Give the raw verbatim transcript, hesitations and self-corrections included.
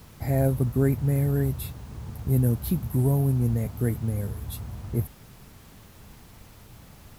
have a great marriage, you know, keep growing in that great marriage. If